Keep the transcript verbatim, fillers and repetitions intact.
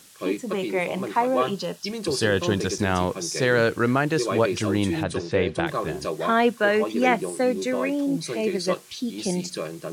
Pizza Baker in Cairo, Egypt. Sarah joins us now. Sarah, remind us what Doreen had to say back then. Hi, both. Yes, so Doreen gave us a peek into